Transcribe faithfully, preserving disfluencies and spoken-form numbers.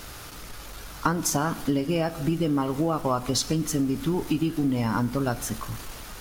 Antza, legeak bide malguagoak eskaintzen ditu hirigunea antolatzeko.